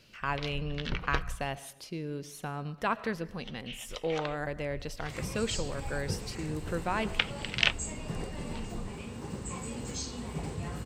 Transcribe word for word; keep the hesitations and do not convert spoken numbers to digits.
having access to some doctor's appointments, or there just aren't the social workers to provide